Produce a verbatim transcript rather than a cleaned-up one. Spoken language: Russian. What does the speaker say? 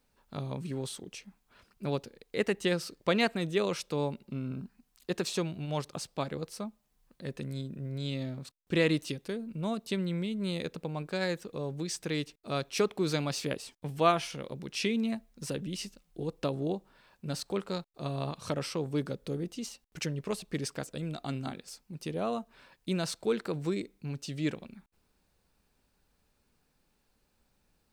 в его случае. Вот. Это те... Понятное дело, что это все может оспариваться, это не, не приоритеты, но, тем не менее, это помогает выстроить четкую взаимосвязь. Ваше обучение зависит от того, насколько хорошо вы готовитесь, причем не просто пересказ, а именно анализ материала, и насколько вы мотивированы.